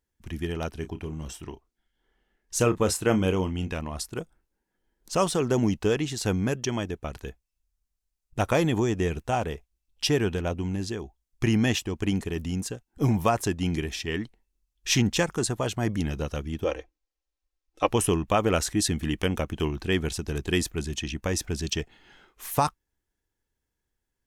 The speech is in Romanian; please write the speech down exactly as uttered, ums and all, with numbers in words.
privire la trecutul nostru? Să-l păstrăm mereu în mintea noastră? Sau să-l dăm uitării și să mergem mai departe? Dacă ai nevoie de iertare, cere-o de la Dumnezeu, primește-o prin credință, învață din greșeli și încearcă să faci mai bine data viitoare. Apostolul Pavel a scris în Filipeni, capitolul trei, versetele treisprezece și paisprezece, fac